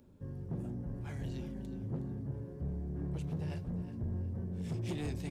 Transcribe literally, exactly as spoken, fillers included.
Where is he? Where's my dad? He didn't think